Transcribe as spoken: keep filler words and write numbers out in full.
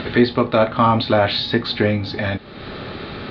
facebook dot com slash six strings, and